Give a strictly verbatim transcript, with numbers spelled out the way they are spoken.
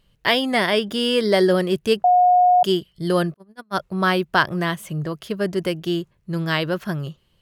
ꯑꯩꯅ ꯑꯩꯒꯤ ꯂꯂꯣꯟ ꯏꯇꯤꯛꯀꯤ ꯂꯣꯟ ꯄꯨꯝꯅꯃꯛ ꯃꯥꯏ ꯄꯥꯛꯅ ꯁꯤꯡꯗꯣꯛꯈꯤꯕꯗꯨꯗꯒꯤ ꯅꯨꯡꯉꯥꯏꯕ ꯐꯪꯏ꯫